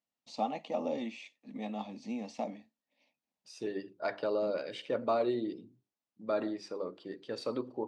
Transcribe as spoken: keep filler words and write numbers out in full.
Só naquelas menorzinhas, sabe? Sei, aquela acho que é Body Body sei lá o quê, que é só do corpo.